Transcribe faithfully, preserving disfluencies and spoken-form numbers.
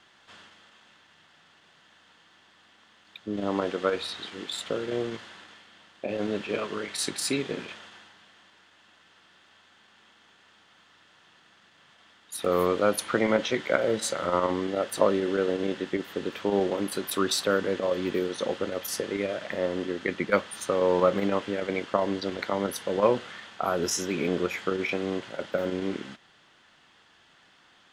Now my device is restarting and the jailbreak succeeded. So that's pretty much it, guys. Um, that's all you really need to do for the tool. Once it's restarted, all you do is open up Cydia and you're good to go. So let me know if you have any problems in the comments below. Uh, this is the English version. I've done